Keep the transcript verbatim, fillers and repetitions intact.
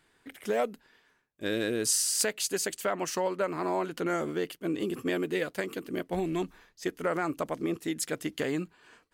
klädd. Eh, sextio till sextiofem års åldern, han har en liten övervikt men inget mer med det, jag tänker inte mer på honom. Sitter där och väntar på att min tid ska ticka in.